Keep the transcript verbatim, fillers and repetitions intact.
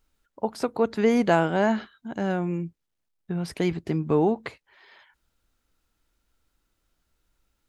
också gått vidare. Um, du har skrivit en bok.